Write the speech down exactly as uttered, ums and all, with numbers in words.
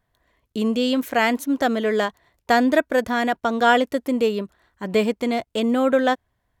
ഇന്ത്യയും ഫ്രാൻസും തമ്മിലുള്ള തന്ത്രപ്രധാന പങ്കാളിത്തത്തിന്റെയും അദ്ദേഹത്തിന് എന്നോടുള്ള